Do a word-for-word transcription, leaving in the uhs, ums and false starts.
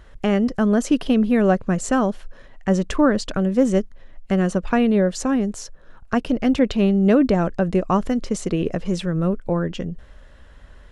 And, unless he came here like myself, as a tourist on a visit, and as a pioneer of science, I can entertain no doubt of the authenticity of his remote origin.